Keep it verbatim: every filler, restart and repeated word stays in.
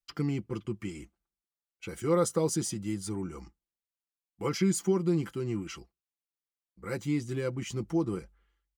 и портупеи. Шофер остался сидеть за рулем. Больше из Форда никто не вышел. Братья ездили обычно подвое,